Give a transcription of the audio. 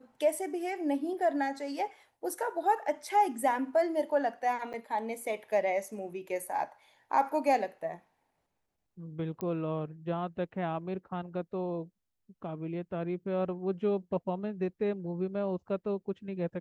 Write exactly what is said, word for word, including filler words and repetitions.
कैसे बिहेव नहीं करना चाहिए, उसका बहुत अच्छा एग्जाम्पल मेरे को लगता है आमिर खान ने सेट करा है इस मूवी के साथ। आपको क्या लगता है? बिल्कुल। और जहाँ तक है आमिर खान का तो काबिलियत तारीफ है, और वो जो परफॉर्मेंस देते हैं मूवी में उसका तो कुछ नहीं कह सकते।